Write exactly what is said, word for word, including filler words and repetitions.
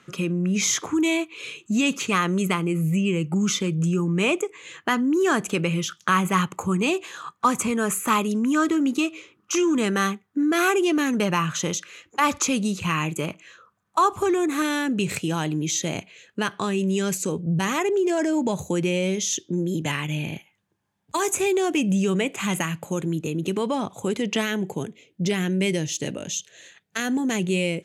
که میشکونه، یکی هم میزنه زیر گوش دیومد و میاد که بهش غضب کنه. آتنا سری میاد و میگه جون من، مرگ من ببخشش، بچگی کرده. آپولون هم بیخیال میشه و آینیاسو بر میداره و با خودش میبره. آتنا به دیومد تذکر میده، میگه بابا خودتو جمع کن، جنبه داشته باش. اما مگه